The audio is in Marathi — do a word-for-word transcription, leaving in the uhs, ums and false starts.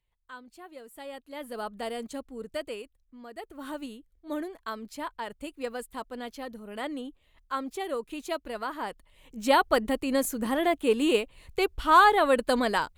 आमच्या व्यवसायातल्या जबाबदाऱ्यांच्या पूर्ततेत मदत व्हावी म्हणून आमच्या आर्थिक व्यवस्थापनाच्या धोरणांनी आमच्या रोखीच्या प्रवाहात ज्या पद्धतीनं सुधारणा केलीये ते फार आवडतं मला.